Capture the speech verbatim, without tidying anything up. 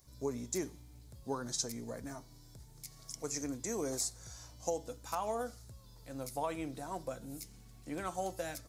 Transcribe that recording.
What do you do? We're going to show you right now. What you're going to do is hold the power and the volume down button. You're going to hold that